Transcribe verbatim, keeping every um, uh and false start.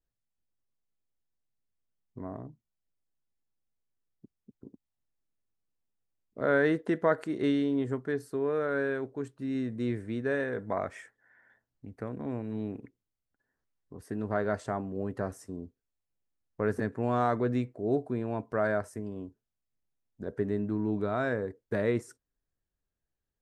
Não. É, e tipo aqui em João Pessoa, é, o custo de, de vida é baixo. Então não, não- você não vai gastar muito assim. Por exemplo, uma água de coco em uma praia assim, dependendo do lugar, é dez